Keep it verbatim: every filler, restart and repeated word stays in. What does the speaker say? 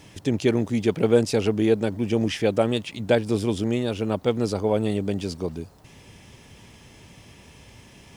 W tym kierunku idzie prewencja, żeby jednak ludziom uświadamiać i dać do zrozumienia, że na pewne zachowania nie będzie zgody.